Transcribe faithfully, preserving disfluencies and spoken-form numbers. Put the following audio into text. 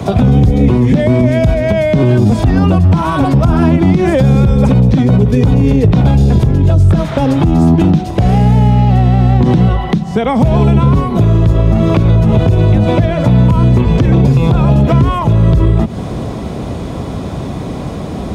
Yeah, but still the bottom line is deal with it and do yourself at least be fair. Instead of holding on, it's very hard to do.